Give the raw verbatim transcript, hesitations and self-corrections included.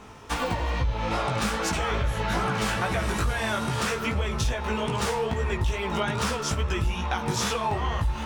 I got the crown, heavyweight champion on the road. When the game right close with the heat, I can show.